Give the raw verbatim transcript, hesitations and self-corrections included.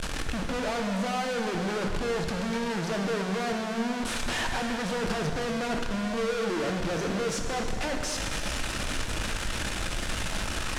People are violently opposed to rules under one roof, and the result has been not merely unpleasantness, but X